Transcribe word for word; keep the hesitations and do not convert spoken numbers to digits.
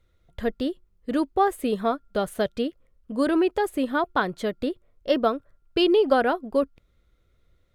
ଆଠଟି, ରୂପ ସିଂହ ଦଶଟି, ଗୁରୁମିତ ସିଂହ ପାଞ୍ଚଟି ଏବଂ ପିନିଗର ଗୋ